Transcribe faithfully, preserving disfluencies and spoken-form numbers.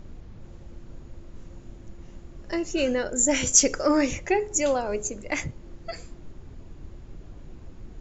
афина зайчик ой как дела у тебя